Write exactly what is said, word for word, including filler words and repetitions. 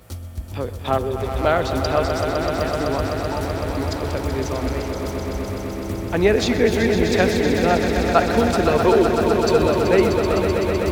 How the Samaritan tells us that everyone wants to put that with his arm. And yet as you go through the New Testament, that, that call to love all, call to love neighbour,